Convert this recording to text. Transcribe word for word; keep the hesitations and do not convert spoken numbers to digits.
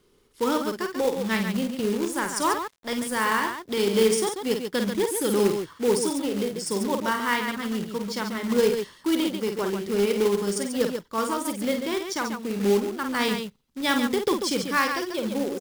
phối hợp với các bộ ngành nghiên cứu, rà soát, đánh giá để đề xuất việc cần thiết sửa đổi, bổ sung Nghị định số một trăm ba mươi hai năm hai nghìn không trăm hai mươi quy định về quản lý thuế đối với doanh nghiệp có giao dịch liên kết trong quý bốn năm nay, nhằm tiếp tục triển khai các nhiệm vụ